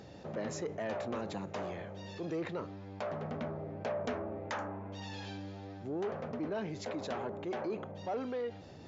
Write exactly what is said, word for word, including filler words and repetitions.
पैसे ऐंठना चाहती है। तुम देखना, वो बिना हिचकिचाहट के एक पल में